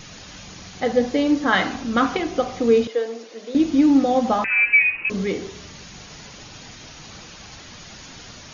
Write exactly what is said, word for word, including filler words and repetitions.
At the same time, market fluctuations leave you more vulnerable to risk.